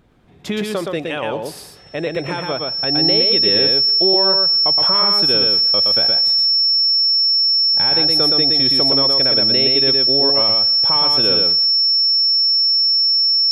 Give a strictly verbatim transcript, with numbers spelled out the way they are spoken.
to something else, and it can have a, a negative or a positive effect. Adding something to someone else can have a negative or a positive